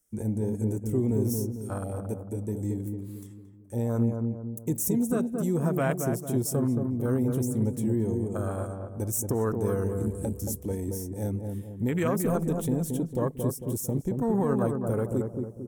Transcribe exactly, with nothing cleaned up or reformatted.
and the and the trueness uh, that, that they live. And it seems that you have access to some very interesting material uh, that is stored there in, at this place, and maybe also have the chance to talk to, to some people who are like directly